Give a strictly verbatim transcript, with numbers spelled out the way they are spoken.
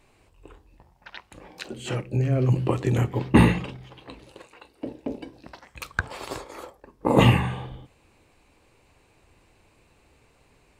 చట్నీ అల్లం పుదీనాకు